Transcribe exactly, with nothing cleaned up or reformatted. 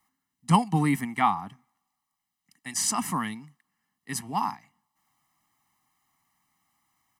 don't believe in God, and suffering is why.